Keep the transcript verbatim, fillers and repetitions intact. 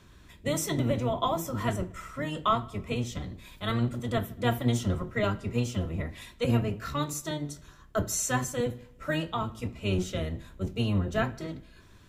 This individual also has a preoccupation, and I'm going to put the def definition of a preoccupation over here. They have a constant, obsessive preoccupation with being rejected,